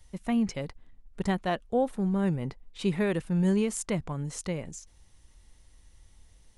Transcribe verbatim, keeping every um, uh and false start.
fainted, but at that awful moment she heard a familiar step on the stairs.